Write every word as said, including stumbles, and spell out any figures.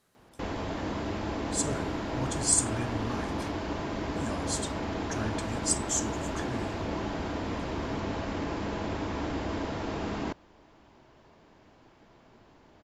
So, what is Salim like? He asked, trying to get some sort of clue.